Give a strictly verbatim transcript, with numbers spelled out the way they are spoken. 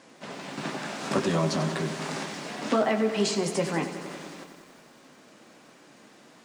But the odds aren't good. Well, every patient is different.